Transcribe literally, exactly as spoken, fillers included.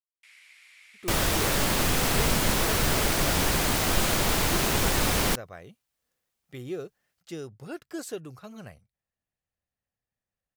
जाबाय। बेयो जोबोद गोसो दुंखांहोनाय!